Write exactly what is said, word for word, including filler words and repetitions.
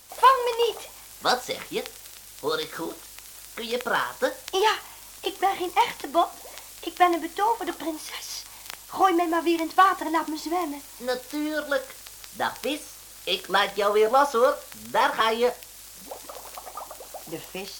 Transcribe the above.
Vang me niet. Wat zeg je? Hoor ik goed? Kun je praten? Ja, ik ben geen echte Bob. Ik ben een betoverde prinses. Gooi mij maar weer in het water en laat me zwemmen. Natuurlijk. Dag vis, ik laat jou weer los hoor. Daar ga je. De vis